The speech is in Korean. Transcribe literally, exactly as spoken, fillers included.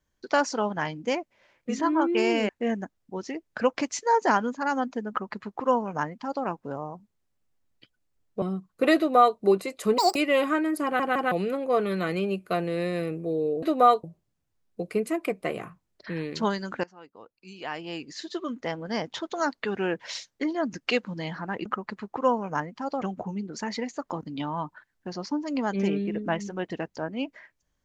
수다스러운 아이인데 이상하게 음, 그냥 나- 뭐지? 그렇게 친하지 않은 사람한테는 그렇게 부끄러움을 많이 타더라고요. 와, 그래도 막 뭐지? 전 얘기를 하는 사람 없는 거는 아니니까는 뭐, 그래도 막, 뭐 괜찮겠다, 야. 음. 저희는 그래서 이거 이 아이의 수줍음 때문에 초등학교를 일 년 늦게 보내야 하나? 그렇게 부끄러움을 많이 타더라고요. 이런 고민도 사실 했었거든요. 그래서 선생님한테 얘기를 음. 말씀을 드렸더니